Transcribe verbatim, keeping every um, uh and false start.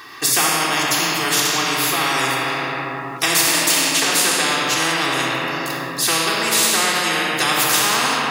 Psalm one nineteen, verse twenty-five, and it's going to teach us about journaling. So let me start here.